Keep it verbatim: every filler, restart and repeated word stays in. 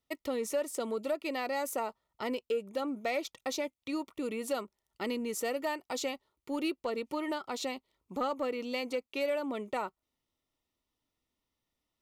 थंयसर समुद्र किनारे आसा आनी एकदम बेश्ट अशें ट्यूब ट्युरिजम आनी निसर्गान अशें पुरी परिपूर्ण अशें भ भरिल्लें जें केरळ म्हणटा